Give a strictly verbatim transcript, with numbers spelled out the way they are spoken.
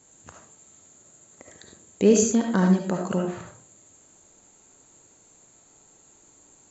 песня аня покров